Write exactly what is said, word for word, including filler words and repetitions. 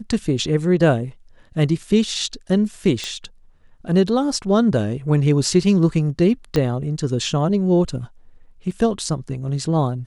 to fish every day, and he fished and fished, and at last one day, when he was sitting looking deep down into the shining water, he felt something on his line.